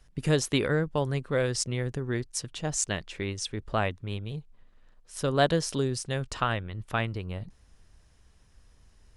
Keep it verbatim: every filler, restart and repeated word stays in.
"Because the herb only grows near the roots of chestnut trees," replied Mimi. "So let us lose no time in finding it."